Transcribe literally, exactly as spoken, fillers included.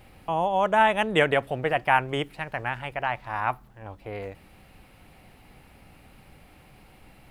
อ๋อได้งั้นเดี๋ยวเดี๋ยวผมไปจัดการบีฟช่างแต่งหน้าให้ก็ได้ครับโอเค